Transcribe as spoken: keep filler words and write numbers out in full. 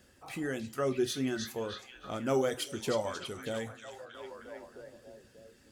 here and throw this in for uh, no extra charge, okay?